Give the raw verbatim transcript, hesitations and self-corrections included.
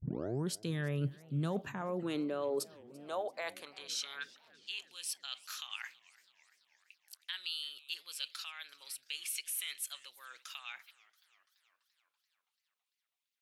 We're steering, no power windows, no air conditioning. It was a car. I mean, it was a car in the most basic sense of the word car.